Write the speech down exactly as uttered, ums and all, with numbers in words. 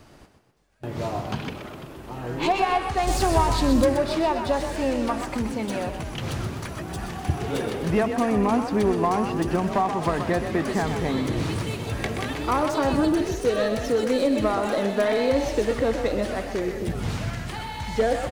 Oh my god. Hey guys, thanks for watching, but what you have just seen must continue. In the upcoming months, we will launch the Jump Off of our Get Fit campaign. All five hundred students will be involved in various physical fitness activities. Just